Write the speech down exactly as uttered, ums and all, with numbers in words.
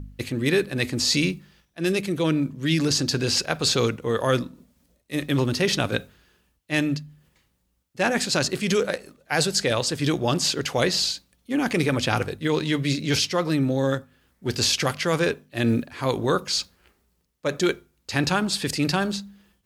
They can read it and they can see, and then they can go and re-listen to this episode or our implementation of it. And that exercise, if you do it as it scales, if you do it once or twice, you're not going to get much out of it. You'll you'll be you're struggling more with the structure of it and how it works. But do it ten times, fifteen times,